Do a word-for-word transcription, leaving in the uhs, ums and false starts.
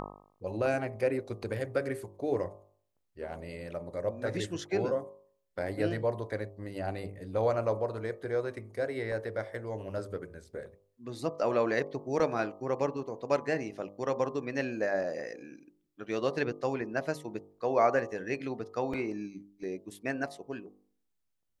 والله انا الجري كنت بحب اجري في الكوره. يعني لما جربت اجري في مفيش مشكله. الكوره، فهي دي برضو كانت م- يعني اللي هو انا لو برضو لعبت رياضه الجري هي هتبقى حلوه ومناسبه بالنسبه لي. بالظبط، او لو لعبت كوره، مع الكوره برضو تعتبر جري، فالكوره برضو من ال- ال- الرياضات اللي بتطول النفس وبتقوي عضله الرجل وبتقوي الجسمان نفسه كله.